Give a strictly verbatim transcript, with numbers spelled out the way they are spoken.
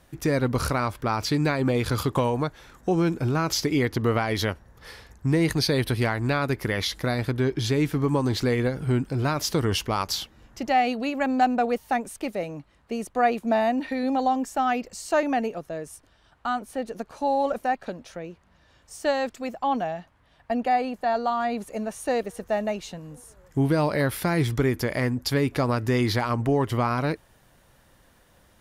militaire begraafplaats in Nijmegen gekomen om hun laatste eer te bewijzen. negenenzeventig jaar na de crash krijgen de zeven bemanningsleden hun laatste rustplaats. Today we remember with thanksgiving these brave men whom, alongside so many others, answered the call of their country, served with honor and gave their lives in the service of their nations. Hoewel er vijf Britten en twee Canadezen aan boord waren,